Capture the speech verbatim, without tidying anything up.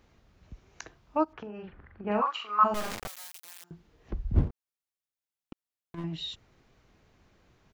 Окей, я очень мало разговариваю, знаешь.